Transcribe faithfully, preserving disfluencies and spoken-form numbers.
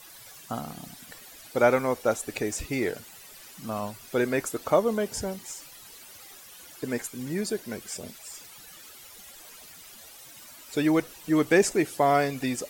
Uh, but I don't know if that's the case here. No, but it makes the cover make sense. It makes the music make sense. So you would you would basically find these